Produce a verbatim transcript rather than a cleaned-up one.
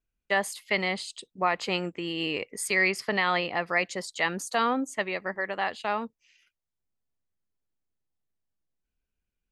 just finished watching the series finale of Righteous Gemstones. Have you ever heard of that show?